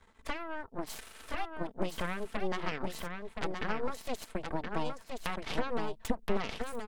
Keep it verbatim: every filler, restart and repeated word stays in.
Farah was frequently drawn from the house, and almost as frequently, our roommate took naps.